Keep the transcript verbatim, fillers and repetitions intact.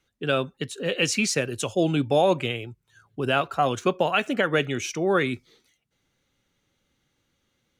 you know, it's, as he said, it's a whole new ball game without college football. I think I read in your story,